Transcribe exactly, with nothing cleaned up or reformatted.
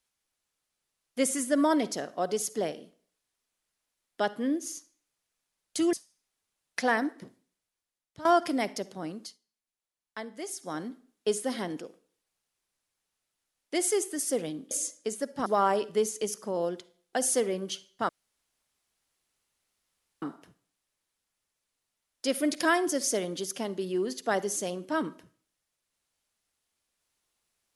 This is the monitor or display. Buttons, tools, clamp, power connector point, and this one is the handle. This is the syringe. This is the pump. Why this is called a syringe pump. Different kinds of syringes can be used by the same pump.